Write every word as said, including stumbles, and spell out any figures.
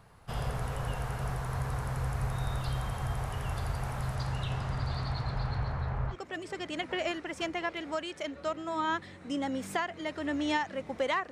Que tiene el, el presidente Gabriel Boric en torno a dinamizar la economía, recuperar